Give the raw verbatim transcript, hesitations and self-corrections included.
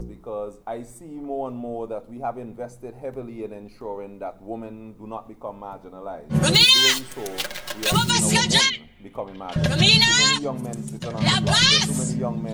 because I see more and more that we have invested heavily in ensuring that women do not become marginalized. In doing so, we have seen our men becoming marginalized. Too many young men sitting on the block. Too many young men